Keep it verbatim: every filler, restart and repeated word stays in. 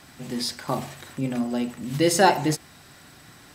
this cup, you know, like this act this